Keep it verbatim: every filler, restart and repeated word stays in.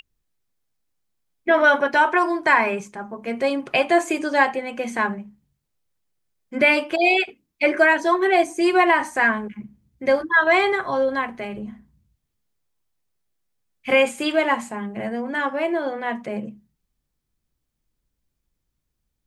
No, bueno, pues te voy a preguntar esta, porque esta, imp- esta sí tú te la tienes que saber. ¿De qué el corazón recibe la sangre? ¿De una vena o de una arteria? Recibe la sangre, ¿de una vena o de una arteria?